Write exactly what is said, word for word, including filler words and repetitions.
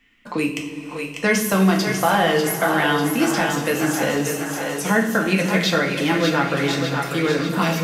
week. week. There's so much buzz around these types of businesses. It's hard for me to picture a gambling operation with fewer than five